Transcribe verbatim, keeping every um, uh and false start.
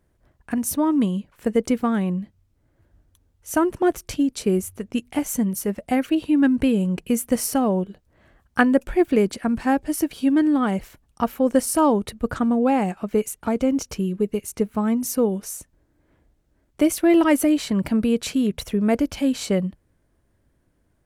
and Swami for the divine. Sant-Mat teaches that the essence of every human being is the soul, and the privilege and purpose of human life are for the soul to become aware of its identity with its divine source. This realization can be achieved through meditation.